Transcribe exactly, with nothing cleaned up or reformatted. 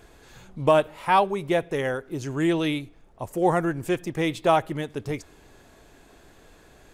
But how we get there is really a four hundred fifty page document that takes